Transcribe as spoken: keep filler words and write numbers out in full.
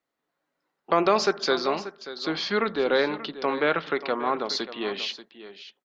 Pendant cette saison, ce furent des reines qui tombèrent fréquemment dans ce piège.